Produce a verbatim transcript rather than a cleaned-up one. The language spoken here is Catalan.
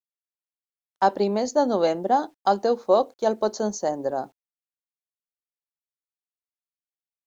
A primers de novembre, el teu foc ja el pots encendre.